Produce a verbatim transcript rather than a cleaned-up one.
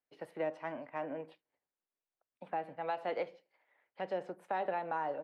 ich das wieder tanken kann. Und ich weiß nicht, dann war es halt echt, ich hatte das so zwei, dreimal.